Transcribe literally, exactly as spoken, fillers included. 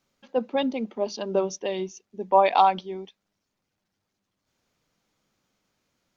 The printing press in those days, the boy argued.